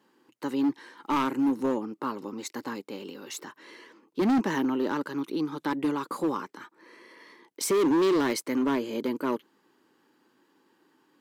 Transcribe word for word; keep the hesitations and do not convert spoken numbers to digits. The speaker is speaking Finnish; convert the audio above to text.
Art Nouveaun palvomista taiteilijoista, ja niinpä hän oli alkanut inhota Delacroixta. Se, millaisten vaiheiden kautta